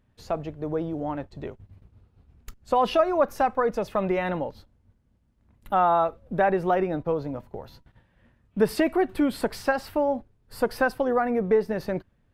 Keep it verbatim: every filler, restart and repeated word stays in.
subject the way you want it to do. So I'll show you what separates us from the animals. Uh, that is lighting and posing, of course. The secret to successful, successfully running a business and